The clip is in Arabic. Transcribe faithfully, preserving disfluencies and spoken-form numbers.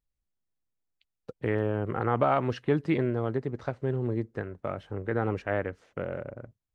إيه، انا بقى مشكلتي ان والدتي بتخاف منهم جدا، فعشان كده انا مش عارف.